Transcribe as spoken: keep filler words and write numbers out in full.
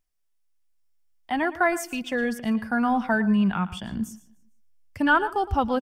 Enterprise features and kernel hardening options. Canonical Public